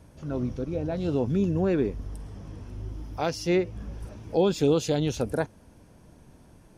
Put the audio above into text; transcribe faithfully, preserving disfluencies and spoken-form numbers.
Una auditoría del año dos mil nueve, hace once o doce años atrás.